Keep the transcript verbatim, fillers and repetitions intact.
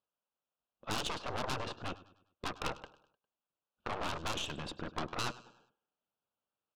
Aici este vorba despre păcat. Că vorbește despre păcat